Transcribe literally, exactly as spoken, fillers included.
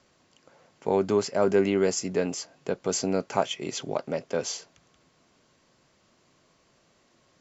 for those elderly residents the personal touch is what matters